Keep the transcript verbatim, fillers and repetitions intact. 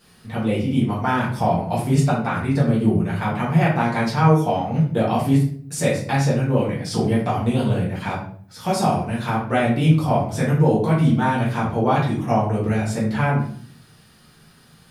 ทำเลที่ดีมากๆของออฟฟิศต่างๆที่จะมาอยู่นะครับทำให้อัตราการเช่าของ The Office Set at Central World เนี่ยสูงอย่างต่อเนื่องเลยนะครับข้อสองนะครับแบรนดิ้งของ Central World ก็ดีมากนะครับเพราะว่าถือครองโดยบริษัทเซ็นทรัล